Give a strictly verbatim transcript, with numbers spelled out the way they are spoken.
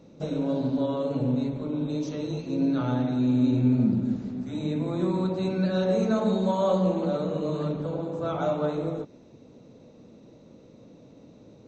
والله بكل شيء عليم في بيوت أذن الله أن ترفع ويذكر